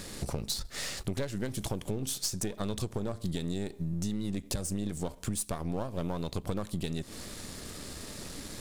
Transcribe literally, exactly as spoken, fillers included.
compte. Donc là, je veux bien que tu te rendes compte, c'était un entrepreneur qui gagnait dix mille, quinze mille, voire plus par mois, vraiment un entrepreneur qui gagnait